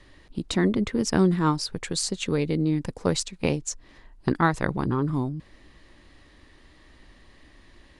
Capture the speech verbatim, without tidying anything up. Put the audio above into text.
He turned into his own house, which was situated near the cloister gates, and Arthur went on home.